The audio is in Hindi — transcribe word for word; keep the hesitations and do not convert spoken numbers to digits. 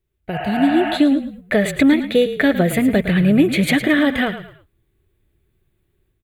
पता नहीं क्यों कस्टमर केक का वजन बताने में झिझक रहा था।